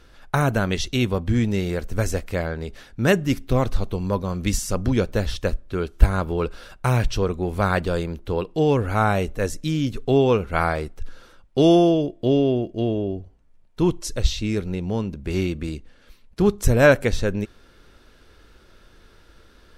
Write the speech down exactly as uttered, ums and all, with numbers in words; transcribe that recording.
Ádám és Éva bűnéért vezekelni, meddig tarthatom magam vissza buja testettől távol, ácsorgó vágyaimtól, all right, ez így all right. Ó, ó, ó, tudsz-e sírni, mondd, baby, tudsz-e lelkesedni?